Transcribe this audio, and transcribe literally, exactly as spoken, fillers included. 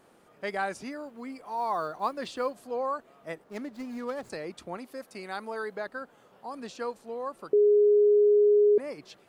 Hey guys, here we are on the show floor at Imaging U S A twenty fifteen. I'm Larry Becker on the show floor for H.